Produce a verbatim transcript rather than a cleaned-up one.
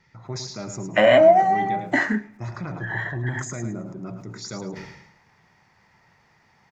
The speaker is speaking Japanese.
干したその、えー、だからこここんな臭いんだって納得しちゃおう。